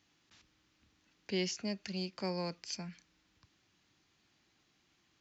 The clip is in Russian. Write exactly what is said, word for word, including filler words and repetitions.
песня три колодца